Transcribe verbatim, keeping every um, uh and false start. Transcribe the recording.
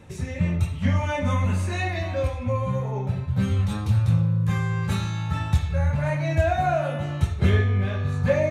Said you ain't gonna see me no more. Stop backing up.